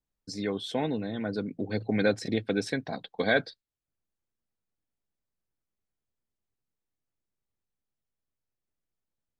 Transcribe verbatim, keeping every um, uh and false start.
ao sono, né? Mas o recomendado seria fazer sentado, correto?